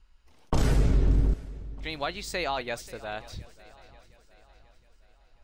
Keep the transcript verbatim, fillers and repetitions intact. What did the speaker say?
Dream, why'd you say oh yes to that?